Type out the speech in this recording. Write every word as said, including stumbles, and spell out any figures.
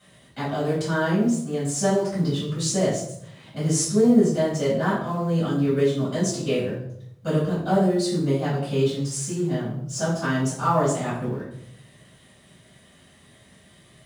At other times, the unsettled condition persists, and his spleen is vented not only on the original instigator, but upon others who may have occasion to see him, sometimes hours afterward.